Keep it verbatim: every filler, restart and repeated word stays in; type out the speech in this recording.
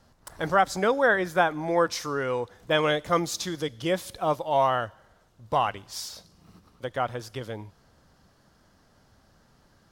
And perhaps nowhere is that more true than when it comes to the gift of our bodies that God has given.